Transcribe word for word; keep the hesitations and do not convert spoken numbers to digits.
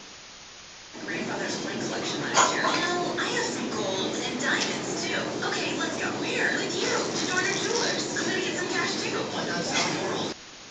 Grandfather's coin collection last year. Well, I have some gold and diamonds too. Okay, let's go. Where? With you, to Dorner Jewelers. I'm gonna get some cash too. Why not South Laurel?